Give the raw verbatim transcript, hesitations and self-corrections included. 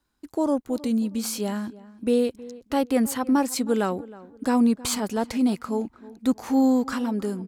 कर'रपतिनि बिसिया बे टाइटेन साबमार्सिबोलआव गावनि फिसाज्ला थैनायखौ दुखु खालामदों।